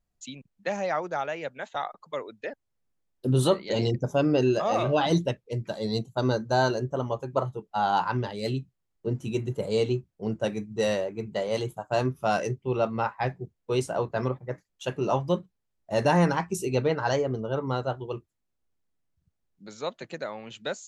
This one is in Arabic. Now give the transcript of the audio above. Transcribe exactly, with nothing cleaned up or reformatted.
س ده هيعود عليا بنفع اكبر قدام. بالظبط، يعني يعني انت فاهم ال- اللي اه هو عيلتك انت، يعني انت فاهم ده، انت لما تكبر هتبقى عم عيالي، وانت جدة عيالي، وانت جد جد عيالي، فاهم؟ فانتوا لما حياتكم كويسه او تعملوا حاجات بشكل افضل، آه، ده هينعكس ايجابيا عليا من غير ما تاخدوا بالكم. بالظبط كده. او مش بس